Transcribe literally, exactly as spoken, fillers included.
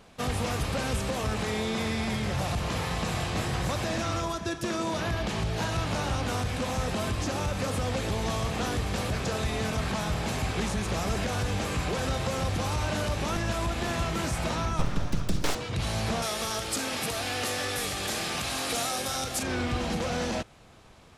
What's best for me, but they don't know what they're doing. And I'm not, I'm not Gorbachev, cause I wiggle all night. And jelly in a pot, Reese's got a gun with a burl pot and a pint that would never stop. Come out to play, come out to play.